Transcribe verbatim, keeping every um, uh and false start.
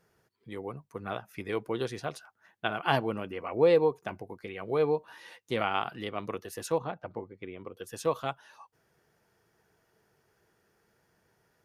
Y yo, bueno, pues nada, fideo, pollos y salsa. Nada ah, bueno, lleva huevo, que tampoco querían huevo, lleva llevan brotes de soja, tampoco querían brotes de soja.